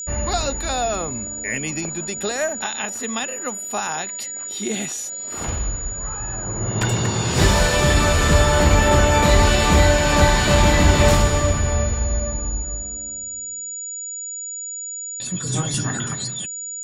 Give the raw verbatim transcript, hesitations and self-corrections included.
Welcome! Anything to declare? Uh, as a matter of fact, yes.